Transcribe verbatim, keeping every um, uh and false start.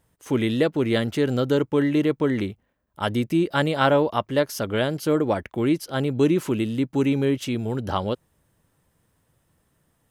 फुलिल्ल्या पुरयांचेर नदर पडली रे पडली, आदिती आनी आरव आपल्याक सगळ्यांत चड वाटकुळीच आनी बरी फुलिल्ली पुरी मेळची म्हूण धांवत